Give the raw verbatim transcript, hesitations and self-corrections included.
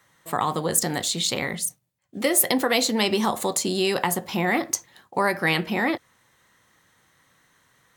for all the wisdom that she shares. This information may be helpful to you as a parent or a grandparent.